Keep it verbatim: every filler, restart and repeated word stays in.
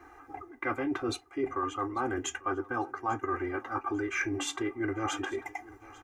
Gaventa's papers are managed by the Belk Library at Appalachian State University.